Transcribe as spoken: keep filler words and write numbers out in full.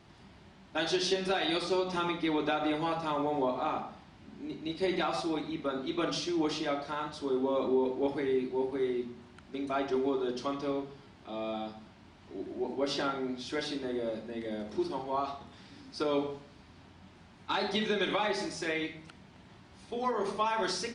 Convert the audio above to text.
但是现在有时候他们给我打电话，他问我啊，你你可以告诉我一本一本书我需要看，所以我我我会我会明白中国的传统，呃，我我想学习那个那个普通话 ，so I give them advice and say four or five or six